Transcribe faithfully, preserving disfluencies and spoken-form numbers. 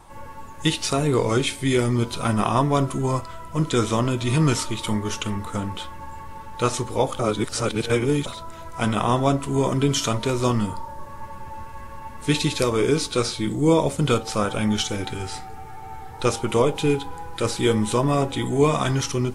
Ich zeige euch, wie ihr mit einer Armbanduhr und der Sonne die Himmelsrichtung bestimmen könnt. Dazu braucht ihr eine Armbanduhr und den Stand der Sonne. Wichtig dabei ist, dass die Uhr auf Winterzeit eingestellt ist. Das bedeutet, dass ihr im Sommer die Uhr eine Stunde